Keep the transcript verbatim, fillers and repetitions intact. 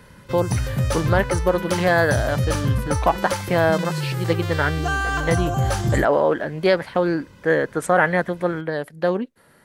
والمراكز برضو اللي هي في القاع تحت فيها منافسة شديدة جدا عن النادي أو الأندية بتحاول تصارع إنها تفضل في الدوري.